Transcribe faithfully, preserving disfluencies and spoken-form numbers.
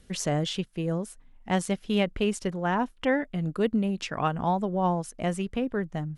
says she feels as if he had pasted laughter and good nature on all the walls as he papered them.